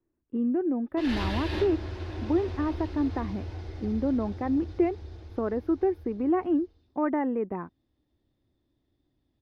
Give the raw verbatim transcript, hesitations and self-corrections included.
ᱤᱧ ᱫᱚ ᱱᱚᱝᱠᱟᱱ ᱱᱟᱣᱟ ᱠᱮᱠ ᱵᱟᱹᱧ ᱟᱸᱥ ᱟᱠᱟᱱ ᱛᱟᱦᱮᱸ ᱾ ᱤᱧ ᱫᱚ ᱱᱚᱝᱠᱟᱱ ᱢᱤᱫᱴᱟᱝ ᱥᱚᱨᱮᱥ ᱩᱛᱟᱹᱨ ᱥᱤᱵᱤᱞᱟᱜ ᱤᱧ ᱚᱨᱰᱟᱨ ᱞᱮᱫᱟ ᱾